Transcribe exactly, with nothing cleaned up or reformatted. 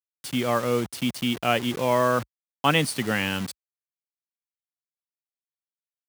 T R O T T I E R, on Instagram.